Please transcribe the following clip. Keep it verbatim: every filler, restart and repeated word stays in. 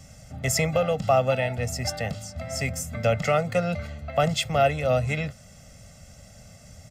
a symbol of power and resistance. six. The Tranquil Panchmari, a hill